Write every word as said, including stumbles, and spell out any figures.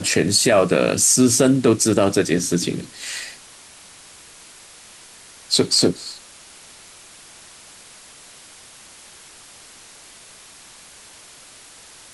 全校的师生都知道这件事情。是是。